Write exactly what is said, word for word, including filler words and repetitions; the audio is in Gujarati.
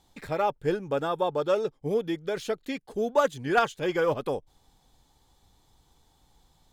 ખરાબ ફિલ્મ બનાવવા બદલ હું દિગ્દર્શકથી ખૂબ જ નિરાશ થઈ ગયો હતો.